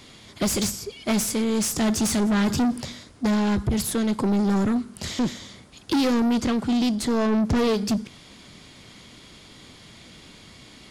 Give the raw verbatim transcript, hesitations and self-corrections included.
essere, essere stati salvati da persone come loro. Io mi tranquillizzo un po' di più.